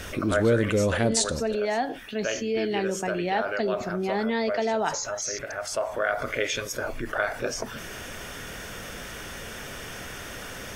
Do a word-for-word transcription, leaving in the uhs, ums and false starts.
It was where the girl had stopped. En la actualidad reside en la localidad californiana de Calabasas.